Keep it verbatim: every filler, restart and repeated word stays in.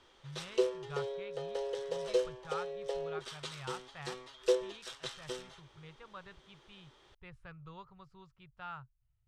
में गाह्कै गी उं'दी पन्छान गी पूरा करने आस्तै सटीक एक्सैस्सरी तुप्पने च मदद कीती ते संदोख मसूस कीता।